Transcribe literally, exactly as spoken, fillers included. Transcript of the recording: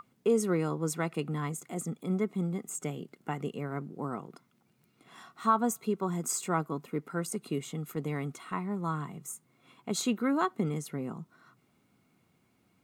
Israel was recognized as an independent state by the Arab world. Hava's people had struggled through persecution for their entire lives. As she grew up in Israel,